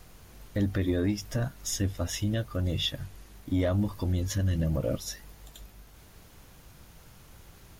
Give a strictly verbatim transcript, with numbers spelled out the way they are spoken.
El periodista se fascina con ella y ambos comienzan a enamorarse.